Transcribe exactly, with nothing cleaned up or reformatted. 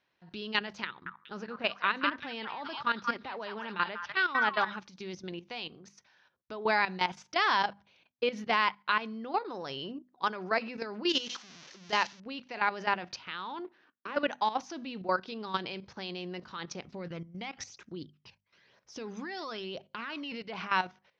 being out of town. I was like, okay, I'm going to plan all the content that way when I'm out of town, I don't have to do as many things. But where I messed up is that I normally, on a regular week, that week that I was out of town, I would also be working on and planning the content for the next week. So really, I needed to have